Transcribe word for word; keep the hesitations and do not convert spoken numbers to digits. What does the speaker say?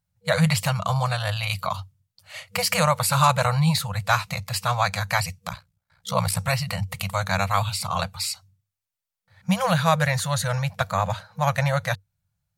ja yhdistelmä on monelle liikaa. Keski-Euroopassa Haber on niin suuri tähti, että sitä on vaikea käsittää. Suomessa presidenttikin voi käydä rauhassa Alepassa. Minulle Haberin suosion mittakaava valkeni oikein